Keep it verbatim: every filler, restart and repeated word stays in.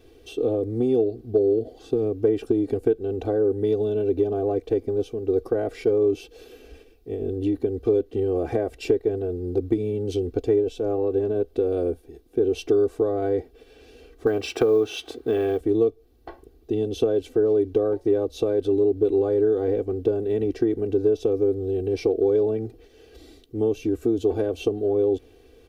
uh, meal bowl. So basically you can fit an entire meal in it. Again, I like taking this one to the craft shows, and you can put, you know, a half chicken and the beans and potato salad in it, uh, fit a stir fry, French toast. And if you look, the inside's fairly dark, the outside's a little bit lighter. I haven't done any treatment to this other than the initial oiling. Most of your foods will have some oils.